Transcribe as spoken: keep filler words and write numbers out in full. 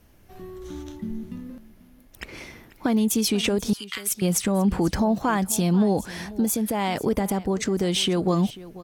欢迎您继续收听 S B S 中文普通话节目。那么现在为大家播出的是文